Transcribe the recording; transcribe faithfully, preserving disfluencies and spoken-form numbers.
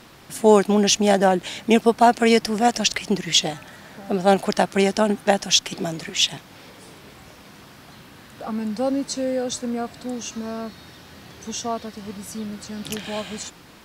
fort, mund është mja dalë. Mirë po pa përjetu vetë është këtë ndryshe. Dhe më thënë, kur ta përjeton, vetë është këtë ma ndryshe. A me ndoni që është mjaftueshme fushatat e vëdizimit që janë të uvavit?